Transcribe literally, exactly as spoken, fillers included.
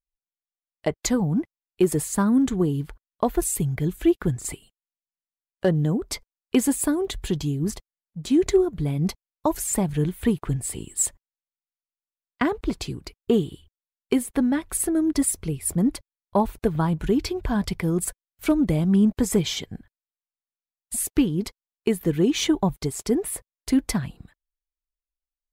A tone is a sound wave of a single frequency. A note is a sound produced due to a blend of several frequencies. Amplitude A is the maximum displacement of the vibrating particles from their mean position. Speed is the ratio of distance to time.